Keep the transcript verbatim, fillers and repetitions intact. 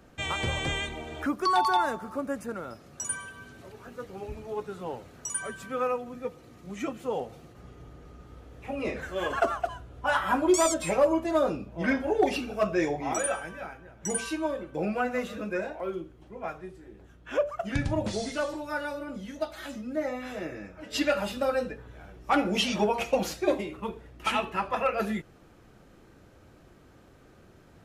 아, 그 끝났잖아요. 그 컨텐츠는. 한 잔 더 먹는 것 같아서. 아니 집에 가라고 보니까 옷이 없어. 형님. 어. 아니, 아무리 봐도 제가 볼 때는 어. 일부러 오신 것 같은데 여기. 아니 아니야 아니야. 욕심을 너무 많이 내시는데? 아유 그러면 안 되지. 일부러 고기 잡으러 가자 그런 이유가 다 있네. 아니, 집에 가신다 그랬는데 아니 옷이 이거밖에 없어요. 이거 다, 다 빨아가지고